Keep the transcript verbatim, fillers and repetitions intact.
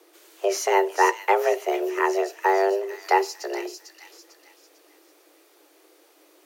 He said that everything has its own destiny.